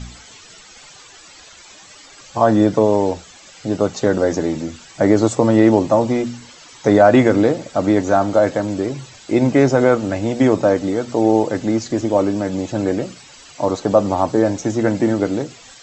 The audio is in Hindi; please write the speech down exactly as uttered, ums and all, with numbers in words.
हाँ ये तो ये तो अच्छी एडवाइस रहेगी। आई गेस उसको मैं यही बोलता हूँ कि तैयारी कर ले, अभी एग्जाम का अटेम्प्ट दे, इन केस अगर नहीं भी होता है क्लियर तो एटलीस्ट किसी कॉलेज में एडमिशन ले ले और उसके बाद वहाँ पे एनसीसी कंटिन्यू कर ले।